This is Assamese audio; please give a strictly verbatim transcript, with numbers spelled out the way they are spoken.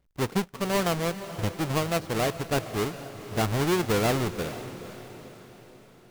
প্ৰশিক্ষণৰ নামত ভেটি ধৰ্ণা চলাই থকাতকৈ গাহৰিৰ গঁৰাল ৰূপে